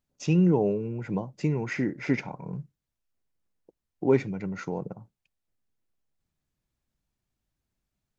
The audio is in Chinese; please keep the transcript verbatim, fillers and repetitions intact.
金融什么？金融市市场？为什么这么说呢？